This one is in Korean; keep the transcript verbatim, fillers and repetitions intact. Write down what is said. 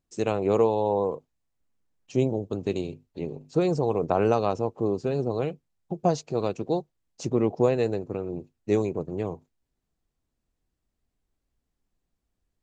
랑 여러 주인공분들이 이제 소행성으로 날아가서 그 소행성을 폭파시켜가지고 지구를 구해내는 그런 내용이거든요.